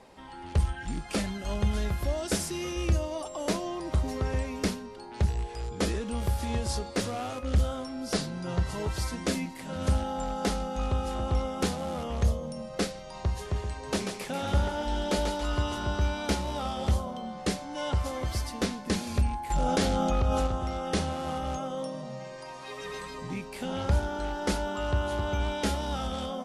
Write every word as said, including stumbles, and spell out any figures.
You can only foresee your own quaint little fears of problems and the hopes to become. Become